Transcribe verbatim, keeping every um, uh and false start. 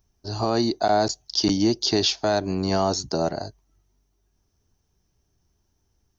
چیزهایی است که یک کشور نیاز دارد